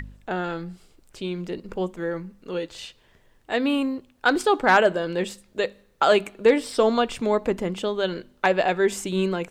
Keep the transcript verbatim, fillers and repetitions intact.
um, team didn't pull through, which, I mean, I'm still proud of them. There's, there, like, there's so much more potential than I've ever seen, like,